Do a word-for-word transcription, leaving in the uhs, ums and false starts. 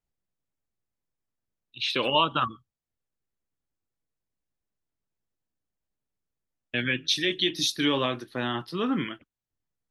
İşte o adam, evet, çilek yetiştiriyorlardı falan, hatırladın mı?